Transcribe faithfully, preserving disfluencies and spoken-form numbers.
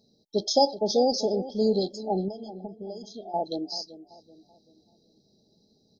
The track was also included on many compilation albums.